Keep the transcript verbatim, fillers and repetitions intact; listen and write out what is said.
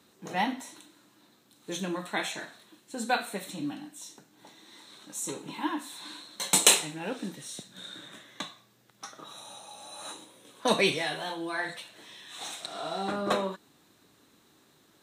vent. There's no more pressure. So it's about fifteen minutes. Let's see what we have. I have not opened this. Oh, oh yeah, that'll work. Oh.